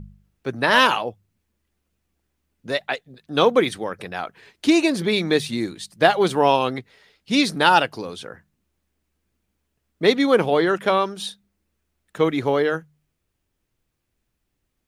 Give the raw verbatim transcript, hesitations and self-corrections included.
But now, they, I, nobody's working out. Keegan's being misused. That was wrong. He's not a closer. Maybe when Hoyer comes, Cody Hoyer,